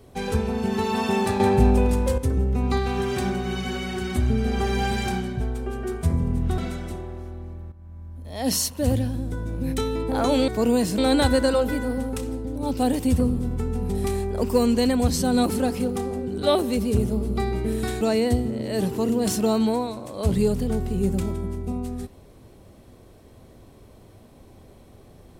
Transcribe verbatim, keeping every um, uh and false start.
Espera, aún por vez la nave del olvido no ha partido. No condenemos al naufragio lo vivido. Pero ayer por nuestro amor yo te lo pido.